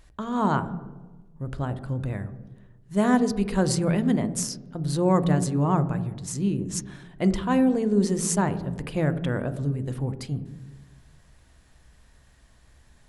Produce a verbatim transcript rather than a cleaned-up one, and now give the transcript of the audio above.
"Ah," replied Colbert, "that is because your Eminence, absorbed as you are by your disease, entirely loses sight of the character of Louis the Fourteenth.